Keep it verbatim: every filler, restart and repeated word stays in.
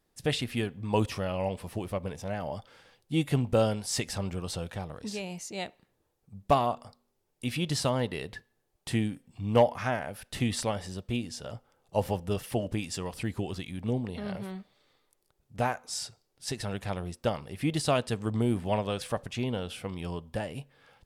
especially if you're motoring along for forty-five minutes an hour, you can burn six hundred or so calories. Yes, yeah. But if you decided to not have two slices of pizza off of the full pizza or three quarters that you would normally have, mm-hmm. that's six hundred calories done. If you decide to remove one of those frappuccinos from your day,